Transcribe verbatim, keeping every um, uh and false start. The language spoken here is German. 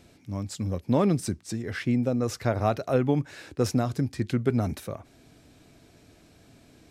neunzehnhundertneunundsiebzig erschien dann das Karat-Album, das nach dem Titel benannt war.